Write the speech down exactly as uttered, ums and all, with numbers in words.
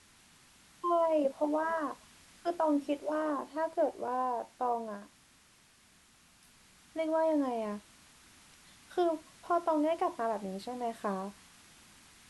ใช่เพราะว่าคือตองคิดว่าถ้าเกิดว่าตองอะเรียกว่ายังไงอะคือพอตองได้กลับมาแบบนี้ใช่ไหมคะ